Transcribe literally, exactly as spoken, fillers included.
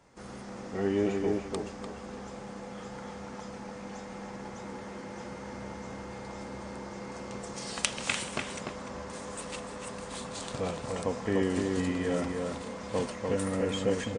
Very useful. Very useful. But copy the uh, general section.